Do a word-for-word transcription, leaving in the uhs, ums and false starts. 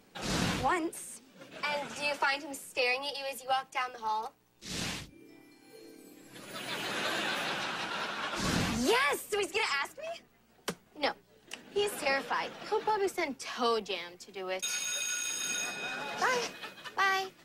Once. And do you find him staring at you as you walk down the hall? Yes! So he's gonna ask me? No. He's terrified. He'll probably send Toe Jam to do it. Bye. Bye.